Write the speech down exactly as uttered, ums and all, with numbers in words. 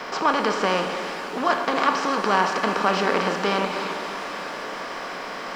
Just wanted to say what an absolute blast and pleasure it has been